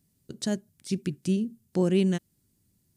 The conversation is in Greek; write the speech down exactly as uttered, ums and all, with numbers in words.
το ChatGPT μπορεί να